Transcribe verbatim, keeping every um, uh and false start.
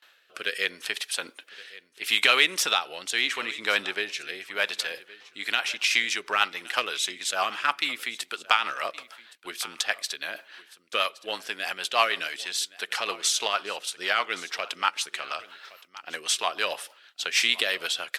put it in fifty percent. If you go into that one, so each one you can go individually, if you edit it, you can actually choose your branding colours. So you can say, I'm happy for you to put the banner up with some text in it, but one thing that Emma's Diary noticed, the colour was slightly off. So the algorithm had tried to match the colour, and it was slightly off. So she gave us her